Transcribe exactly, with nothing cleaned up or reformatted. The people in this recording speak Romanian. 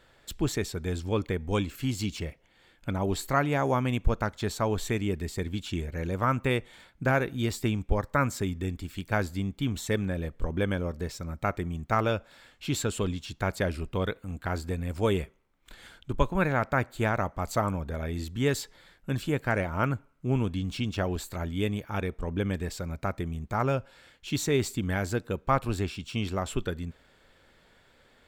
spuse să dezvolte boli fizice. În Australia, oamenii pot accesa o serie de servicii relevante, dar este important să identificați din timp semnele problemelor de sănătate mentală și să solicitați ajutor în caz de nevoie. După cum relata Chiara Pazzano de la S B S, în fiecare an, unul din cinci australieni are probleme de sănătate mentală și se estimează că patruzeci și cinci la sută din